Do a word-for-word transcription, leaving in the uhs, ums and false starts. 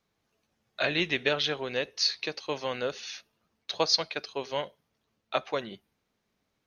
Allée des Bergeronnettes, quatre-vingt-neuf, trois cent quatre-vingts Appoigny